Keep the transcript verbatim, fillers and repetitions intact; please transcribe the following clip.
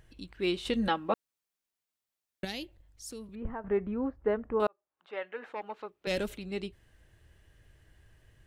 equation number, right? So we have reduced them to a general form of a pair of linear equations.